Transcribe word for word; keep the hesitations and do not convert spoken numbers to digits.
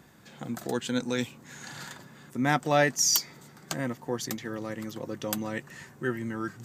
unfortunately. The map lights, and of course the interior lighting as well, the dome light, rear view mirror